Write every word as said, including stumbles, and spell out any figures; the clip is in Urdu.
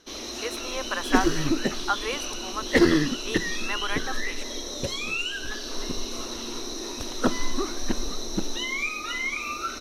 اس لیے پرساد نے انگریز حکومت کو ایک میمورنڈم پیش کیا۔